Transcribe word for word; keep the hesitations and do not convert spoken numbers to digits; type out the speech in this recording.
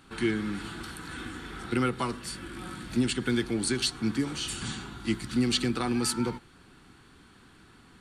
Que a primeira parte tínhamos que aprender com os erros que cometemos e que tínhamos que entrar numa segunda parte.